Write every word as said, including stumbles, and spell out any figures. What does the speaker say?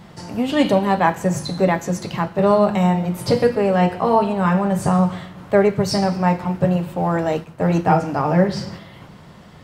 Usually don't have access to good access to capital, and it's typically like, oh, you know, I want to sell thirty percent of my company for like thirty thousand dollars.